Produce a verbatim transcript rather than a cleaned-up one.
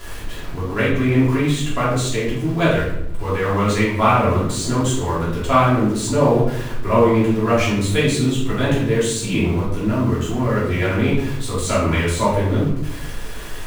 were greatly increased by the state of the weather, for there was a violent snowstorm at the time, and the snow blowing into the Russians' faces prevented their seeing what the numbers were of the enemy so suddenly assaulting them.